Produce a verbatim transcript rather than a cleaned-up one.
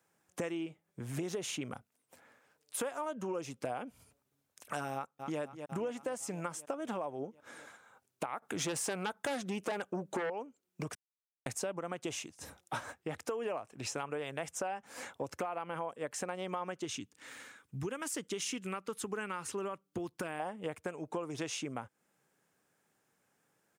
který vyřešíme. Co je ale důležité, je důležité si nastavit hlavu tak, že se na každý ten úkol, do kterého nechce, budeme těšit. A jak to udělat? Když se nám do něj nechce, odkládáme ho, jak se na něj máme těšit? Budeme se těšit na to, co bude následovat poté, jak ten úkol vyřešíme.